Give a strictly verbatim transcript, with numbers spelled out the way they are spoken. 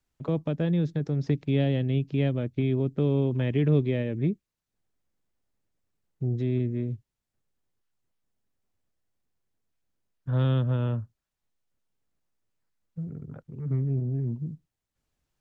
को पता नहीं उसने तुमसे किया या नहीं किया, बाकी वो तो मैरिड हो गया है अभी। जी जी। हाँ हाँ। हम्म,